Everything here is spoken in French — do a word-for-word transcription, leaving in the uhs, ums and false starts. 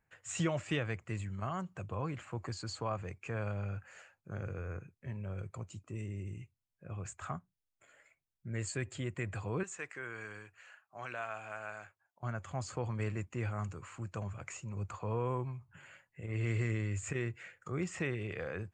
Si on fait avec des humains, d'abord, il faut que ce soit avec euh, euh, une quantité restreinte. Mais ce qui était drôle, c'est que on l'a, on a transformé les terrains de foot en vaccinodrome. Et c'est, oui, c'est, euh,